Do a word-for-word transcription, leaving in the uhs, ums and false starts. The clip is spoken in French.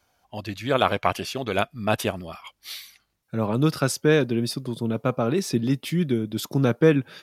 en déduire la répartition de la matière noire. Alors un autre aspect de la mission dont on n'a pas parlé, c'est l'étude de ce qu'on appelle